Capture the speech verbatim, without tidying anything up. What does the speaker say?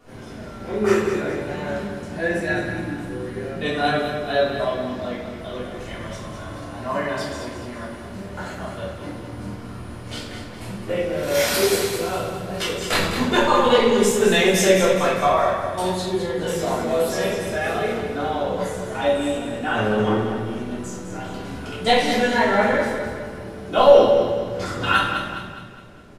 I'm gonna do like that. I just asked you before we go. And I have, I have a problem, like, I look at the camera sometimes. I know you're not supposed to look at the camera. Not that. Hey, uh, this is the namesake of my car. Oh, so you're the song Sally? No, I mean, not the one. Dexter's Midnight Runners? No!